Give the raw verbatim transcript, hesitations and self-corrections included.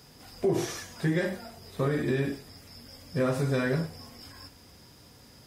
उफ, ठीक है, सॉरी, ये यहाँ से जाएगा।